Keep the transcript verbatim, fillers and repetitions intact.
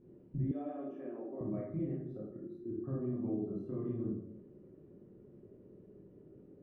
The ion channel formed by kainate receptors is permeable to sodium and